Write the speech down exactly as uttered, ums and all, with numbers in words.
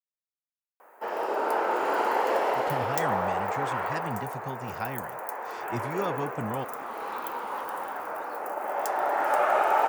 Local hiring managers are having difficulty hiring. If you have open roles,